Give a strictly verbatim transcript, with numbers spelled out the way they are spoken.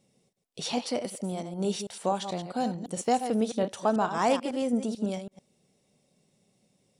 ich hätte es mir nicht vorstellen können. Das wäre für mich eine Träumerei gewesen, die ich mir